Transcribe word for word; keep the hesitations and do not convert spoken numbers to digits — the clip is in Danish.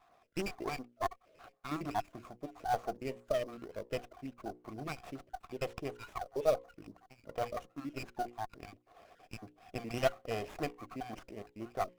Risikoen ikke at skulle forbrug for at få mere færdig eller dansk risiko på nuværende tidspunkt, det der sker for overopfyldt, og der er også øget risiko for en, en mere øh, slem økonomisk nedgang